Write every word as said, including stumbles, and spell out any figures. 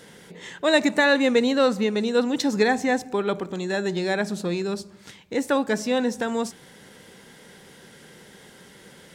Hola, ¿qué tal? Bienvenidos, bienvenidos. Muchas gracias por la oportunidad de llegar a sus oídos. Esta ocasión estamos